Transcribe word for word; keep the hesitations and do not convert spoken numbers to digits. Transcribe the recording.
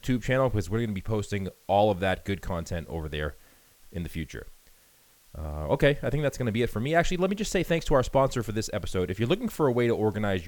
YouTube channel, because we're going to be posting all of that good content over there in the future. Uh, okay, I think that's going to be it for me. Actually, let me just say thanks to our sponsor for this episode. If you're looking for a way to organize